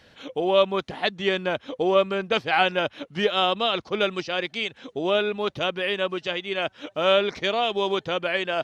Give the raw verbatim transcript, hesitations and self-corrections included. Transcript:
ومتحديا ومندفعا بآمال كل المشاركين والمتابعين مشاهدينا الكرام ومتابعينا